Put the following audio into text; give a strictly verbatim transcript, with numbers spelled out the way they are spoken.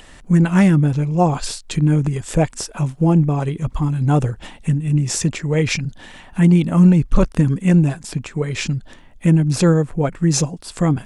When I am at a loss to know the effects of one body upon another in any situation, I need only put them in that situation, and observe what results from it.